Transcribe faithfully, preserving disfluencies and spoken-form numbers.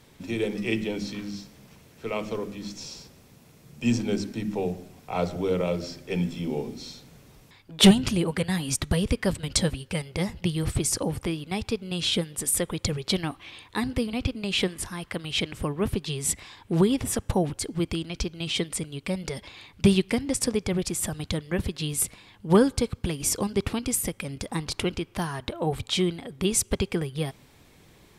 humanitarian agencies, philanthropists, business people, as well as N G Os. Jointly organized by the government of Uganda, the Office of the United Nations Secretary General and the United Nations High Commission for Refugees, with support with the United Nations in Uganda, the Uganda Solidarity Summit on Refugees will take place on the twenty-second and twenty-third of June this particular year.